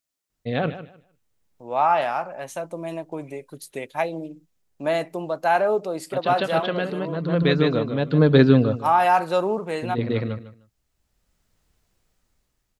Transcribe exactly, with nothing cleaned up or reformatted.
यार। वाह यार, ऐसा तो मैंने कोई दे, कुछ देखा ही नहीं। मैं तुम बता रहे हो तो इसके अच्छा बाद अच्छा अच्छा, जाऊंगा मैं तुम्हें मैं जरूर। तुम्हें भेजूंगा, मैं तुम्हें भेजूंगा। हाँ यार, जरूर भेजना। देख देखना।